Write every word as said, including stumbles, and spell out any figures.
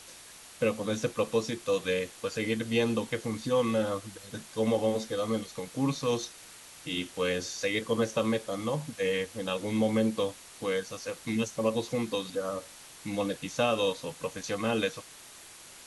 pero con este propósito de pues seguir viendo qué funciona, ver cómo vamos quedando en los concursos y pues seguir con esta meta, ¿no? De en algún momento pues hacer unos trabajos juntos ya monetizados o profesionales